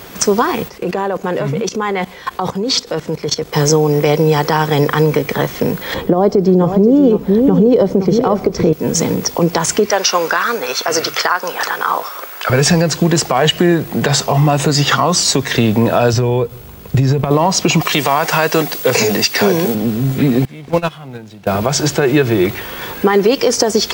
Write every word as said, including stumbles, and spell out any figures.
zu weit. Egal, ob man öffentlich, ich meine, auch nicht öffentliche Personen werden ja darin angegriffen. Leute, die noch nie, noch nie öffentlich aufgetreten sind. Und das geht dann schon gar nicht. Also die klagen ja dann auch. Aber das ist ein ganz gutes Beispiel, das auch mal für sich rauszukriegen. Also diese Balance zwischen Privatheit und Öffentlichkeit. Mhm. Wie, wonach handeln Sie da? Was ist da Ihr Weg? Mein Weg ist, dass ich